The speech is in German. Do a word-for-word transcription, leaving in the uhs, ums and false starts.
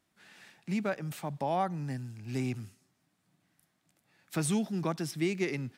lieber im Verborgenen leben. Versuchen, Gottes Wege in